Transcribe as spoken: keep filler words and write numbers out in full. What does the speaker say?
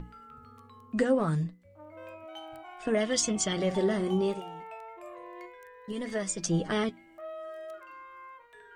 Go on. Forever since I live alone near the university I